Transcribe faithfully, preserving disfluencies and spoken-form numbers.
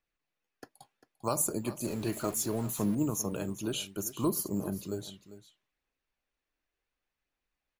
Was ergibt die Integration von minus unendlich bis plus unendlich?